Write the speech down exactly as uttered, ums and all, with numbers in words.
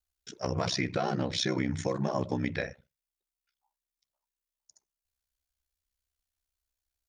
El va citar en el seu informe al comitè.